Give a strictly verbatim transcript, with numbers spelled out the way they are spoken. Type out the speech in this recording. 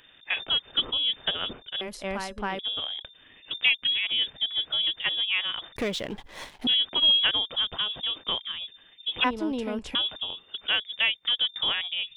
Air supply. Excursion. Captain Nemo.